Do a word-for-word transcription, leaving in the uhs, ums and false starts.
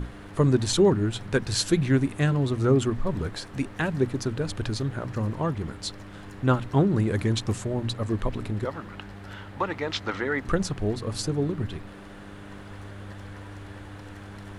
From the disorders that disfigure the annals of those republics, the advocates of despotism have drawn arguments, not only against the forms of republican government, but against the very principles of civil liberty.